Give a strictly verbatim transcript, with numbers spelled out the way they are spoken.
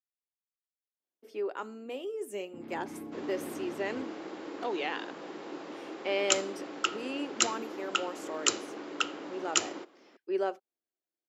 A few amazing guests this season. Oh, yeah. And we want to hear more stories. We love it. We love